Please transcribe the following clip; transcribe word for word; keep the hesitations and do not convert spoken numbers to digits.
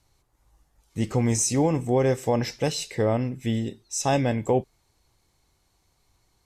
Die Kommission wurde von Sprechchören wie Simon Gopa